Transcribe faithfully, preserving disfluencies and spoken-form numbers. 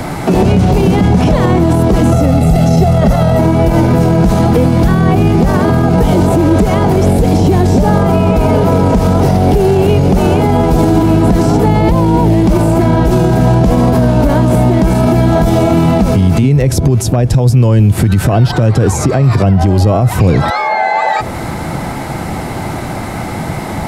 Expo zweitausendneun. Für die Veranstalter ist sie ein grandioser Erfolg.